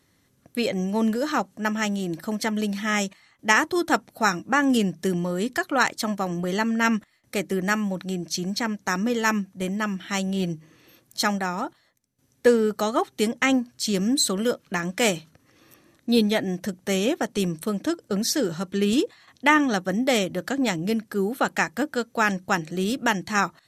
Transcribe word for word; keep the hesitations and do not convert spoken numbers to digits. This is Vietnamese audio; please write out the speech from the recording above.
Viện Ngôn ngữ học năm hai nghìn không trăm lẻ hai đã thu thập khoảng ba nghìn từ mới các loại trong vòng mười lăm năm, kể từ năm một nghìn chín trăm tám mươi lăm đến năm hai nghìn. Trong đó, từ có gốc tiếng Anh chiếm số lượng đáng kể. Nhìn nhận thực tế và tìm phương thức ứng xử hợp lý đang là vấn đề được các nhà nghiên cứu và cả các cơ quan quản lý bàn thảo